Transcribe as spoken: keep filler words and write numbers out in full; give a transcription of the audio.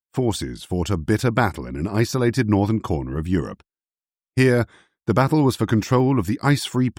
forces fought a bitter battle in an isolated northern corner of Europe. Here, the battle was for control of the ice-free